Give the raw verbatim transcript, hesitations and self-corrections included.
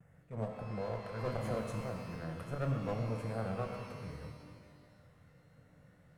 이게 뭐, 뭐 별거 다 같지만 그 사람이 먹은 것 중에 하나가 토토리예요.